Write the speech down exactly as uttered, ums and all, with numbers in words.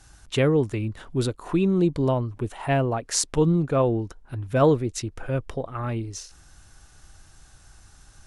Geraldine was a queenly blonde with hair like spun gold and velvety purple eyes.